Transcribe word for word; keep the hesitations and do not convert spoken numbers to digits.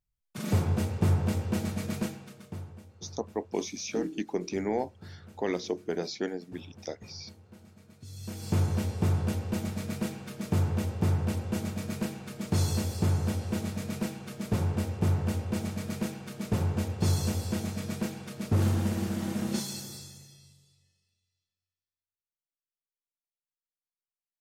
Esta proposición y continuó con las operaciones militares.